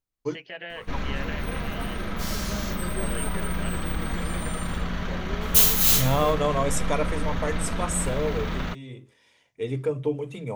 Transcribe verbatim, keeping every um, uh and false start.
Achei que era... Que era... Não, não, não. Esse cara fez uma participação. Ele, ele cantou muito em